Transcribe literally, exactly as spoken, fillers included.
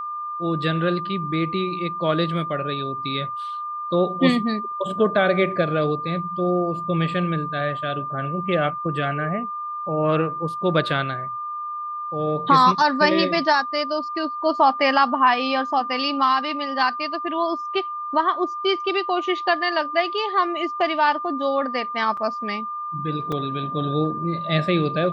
वो जनरल की बेटी एक कॉलेज में पढ़ रही होती है, तो उस हम्म हम्म उसको टारगेट कर रहे होते हैं। तो उसको मिशन मिलता है शाहरुख खान को कि आपको जाना है और उसको बचाना है। और हाँ, किस्मत और से वहीं पे जाते तो उसके उसको सौतेला भाई और सौतेली माँ भी मिल जाती है, तो फिर वो उसके वहां उस चीज की भी कोशिश करने लगता है कि हम इस परिवार को जोड़ देते हैं आपस में। बिल्कुल बिल्कुल वो ऐसा ही होता है।